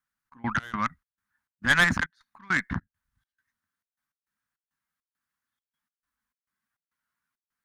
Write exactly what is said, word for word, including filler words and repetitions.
screwdriver. Then I said screw it.